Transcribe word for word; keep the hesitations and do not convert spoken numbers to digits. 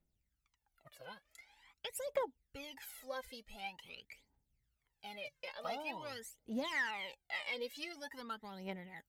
What's that? It's like a big fluffy pancake. And it, like oh. it was, yeah, and if you look them up on the internet,